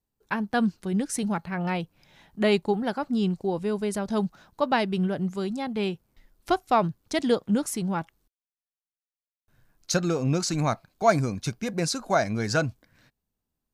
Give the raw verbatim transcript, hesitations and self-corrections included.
an tâm với nước sinh hoạt hàng ngày. Đây cũng là góc nhìn của vê o vê Giao thông có bài bình luận với nhan đề Phấp phồng chất lượng nước sinh hoạt. Chất lượng nước sinh hoạt có ảnh hưởng trực tiếp đến sức khỏe người dân.